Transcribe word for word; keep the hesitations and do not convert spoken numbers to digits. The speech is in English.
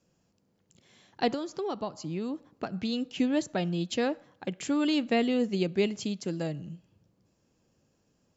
I don't know about you, but being curious by nature, I truly value the ability to learn.